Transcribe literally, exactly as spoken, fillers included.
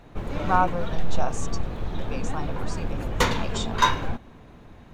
rather than just the baseline of receiving information.